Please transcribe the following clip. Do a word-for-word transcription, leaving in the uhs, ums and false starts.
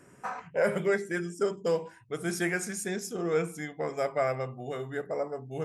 Eu gostei do seu tom. Você chega se censurou assim para usar a palavra burra. Eu vi a palavra burra